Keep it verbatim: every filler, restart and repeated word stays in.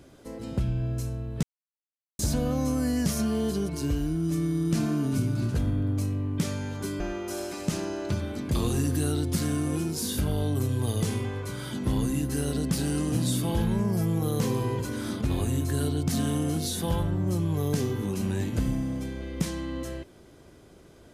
So easy to do. All you gotta do is fall in love. All you gotta do is fall in love. All you gotta do is fall in love with me.